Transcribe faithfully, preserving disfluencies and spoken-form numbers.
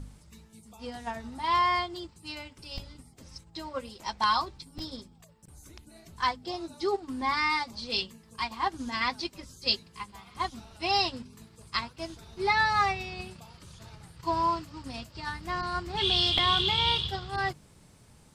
There are many fairy tales story about me. I can do magic. I have magic stick and I have wings. I can fly. कौन हूँ मैं, क्या नाम है मेरा, मैं कहाँ